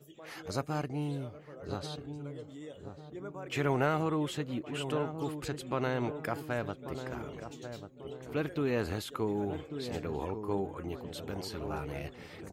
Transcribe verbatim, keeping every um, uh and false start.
A za pár dní zase. Čirou náhodou sedí u stolku v předspaném Café Vatikán. Flirtuje s hezkou snědou holkou od někud z Pensylvánie,